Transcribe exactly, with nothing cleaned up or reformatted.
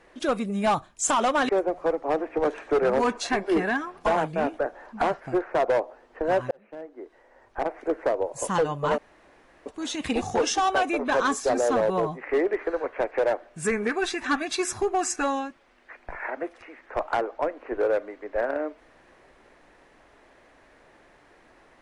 جاوید نیا سلام علیکم. ازم کار پاهاز شما چطوره؟ متشکرم. عالی. عصر صبا چقدر قشنگه. عصر صبا. سلامت باشید. خیلی خوش آمدید به عصر صبا. خیلی خیلی متشکرم. زنده باشید. همه چیز خوب استاد؟ همه چیز تا الان که دارم میبینم